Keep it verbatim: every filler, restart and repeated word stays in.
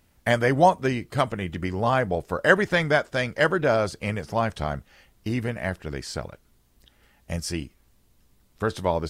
And they want the company to be liable for everything that thing ever does in its lifetime, even after they sell it. And see, first of all, this